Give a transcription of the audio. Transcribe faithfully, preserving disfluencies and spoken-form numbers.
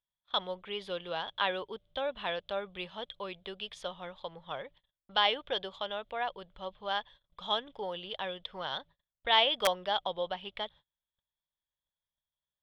সামগ্ৰী জ্বলোৱা আৰু উত্তৰ ভাৰতৰ বৃহৎ ঔদ্যোগিক চহৰসমূহৰ বায়ু প্ৰদূষণৰ পৰা উদ্ভৱ হোৱা ঘন কুঁৱলী আৰু ধোঁৱা প্ৰায়ে গংগা অৱবাহিকাত